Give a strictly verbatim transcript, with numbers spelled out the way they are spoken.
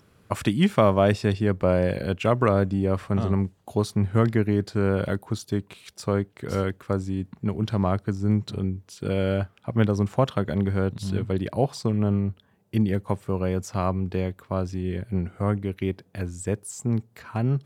Auf der I F A war ich ja hier bei äh, Jabra, die ja von ah. so einem großen Hörgeräte-Akustikzeug äh, quasi eine Untermarke sind und äh, habe mir da so einen Vortrag angehört, mhm. äh, weil die auch so einen In-Ear-Kopfhörer jetzt haben, der quasi ein Hörgerät ersetzen kann.